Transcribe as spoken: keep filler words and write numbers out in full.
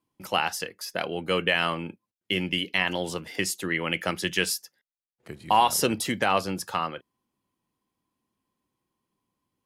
classics that will go down in the annals of history when it comes to just awesome two thousands comedy.